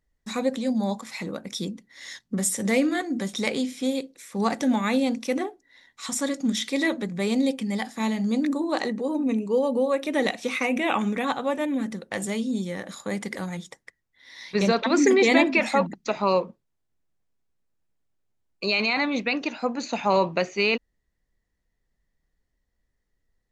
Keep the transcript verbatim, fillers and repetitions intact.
صحابك ليهم مواقف حلوة أكيد، بس دايما بتلاقي في في وقت معين كده حصلت مشكلة بتبين لك إن لأ فعلا من جوه قلبهم، من جوه جوه كده لأ في حاجة عمرها أبدا ما هتبقى زي إخواتك أو عيلتك. يعني بالظبط. بصي، مهما مش كانت بنكر حب بتحبك. الصحاب. يعني انا مش بنكر حب الصحاب، بس هي